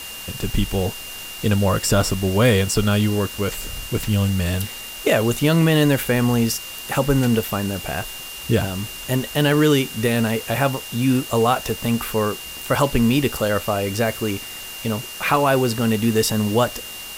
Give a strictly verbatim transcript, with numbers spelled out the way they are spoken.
to people in a more accessible way. And so now you work with, with young men. Yeah, with young men and their families, helping them to find their path. Yeah. Um, and, and I really, Dan, I, I have you a lot to thank for, for helping me to clarify exactly, you know, how I was going to do this and what